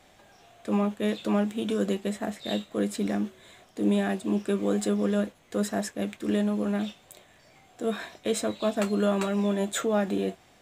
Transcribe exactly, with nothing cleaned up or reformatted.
তোমাকে তোমার ভিডিও দেখে সাবস্ক্রাইব করেছিলাম, তুমি আজ মুখে বলছো বলে তো সাবস্ক্রাইব তুলে নেবো না। তো এইসব কথাগুলো আমার মনে ছোঁয়া দিয়ে